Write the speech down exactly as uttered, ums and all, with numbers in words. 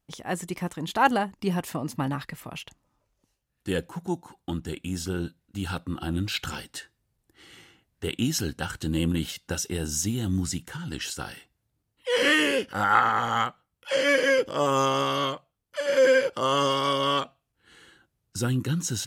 Ich, also die Katrin Stadler, die hat für uns mal nachgeforscht. Der Kuckuck und der Esel, die hatten einen Streit. Der Esel dachte nämlich, dass er sehr musikalisch sei. Sein ganzes